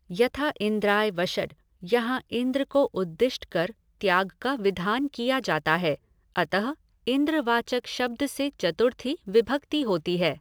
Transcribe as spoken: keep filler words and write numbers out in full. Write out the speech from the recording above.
यथा इन्द्राय वषड यहाँ इंद्र को उद्दिष्ट कर त्याग का विधान किया जाता है, अतः इन्द्रवाचक शब्द से चतुर्थी विभक्ति होती है।